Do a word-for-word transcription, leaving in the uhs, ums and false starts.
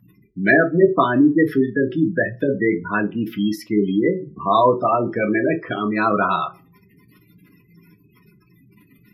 میں اپنے پانی کے فلٹر کی بہتر دیکھ بھال کی فیس کے لیے بھاؤ تال کرنے میں کامیاب رہا۔